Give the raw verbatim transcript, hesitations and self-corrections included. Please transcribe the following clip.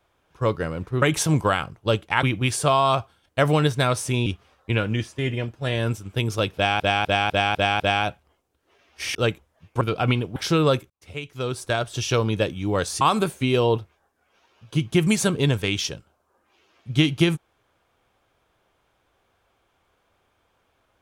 program and break some ground. Like we, we saw, everyone is now seeing, you know, new stadium plans and things like that, that, that, that, that, that. Like, I mean, actually, like, take those steps to show me that you are on the field. G- give me some innovation. G- give.